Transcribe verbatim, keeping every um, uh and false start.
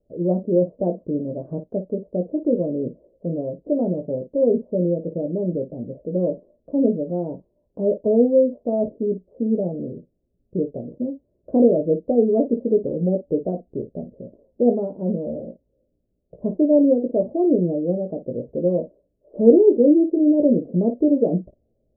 浮気をしたっていうのが発覚した直後に、その妻の方と一緒に私は飲んでたんですけど、彼女が I always thought he'd cheat on me って言ったんですね。彼は絶対浮気すると思ってたって言ったんですよ。で、まあ、あの、さすがに私は本人には言わなかったですけど、それは現実になるに決まってるじゃん。